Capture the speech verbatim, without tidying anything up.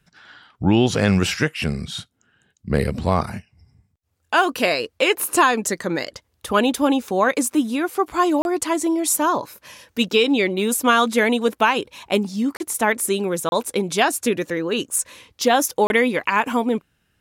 Rules and restrictions may apply. Okay, it's time to commit. twenty twenty-four is the year for prioritizing yourself. Begin your new smile journey with Byte, and you could start seeing results in just two to three weeks. Just order your at-home